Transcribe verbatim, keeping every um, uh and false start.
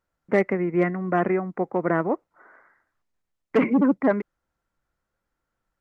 de que vivía en un barrio un poco bravo, pero también